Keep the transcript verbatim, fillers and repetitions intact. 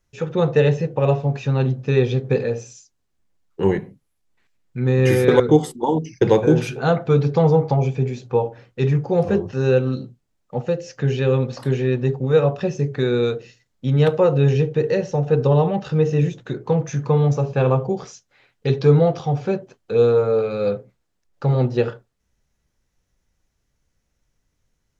surtout intéressé par la fonctionnalité G P S. Oui. Tu fais Mais de la euh, course, non? Tu fais de la euh, course? je- un peu de temps en temps, je fais du sport. Et du coup, en Ah. fait, euh, en fait, ce que j'ai rem- ce que j'ai découvert après, c'est que il n'y a pas de G P S en fait dans la montre, mais c'est juste que quand tu commences à faire la course, elle te montre en fait, euh, comment dire,